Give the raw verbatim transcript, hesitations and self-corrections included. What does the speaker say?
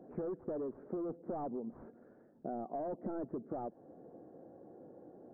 church that is full of problems, uh, all kinds of problems.